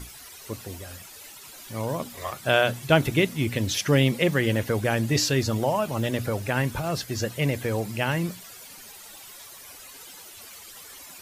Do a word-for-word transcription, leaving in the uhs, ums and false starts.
Would be game. All right. right. Uh, don't forget, you can stream every N F L game this season live on N F L Game Pass. Visit N F L Game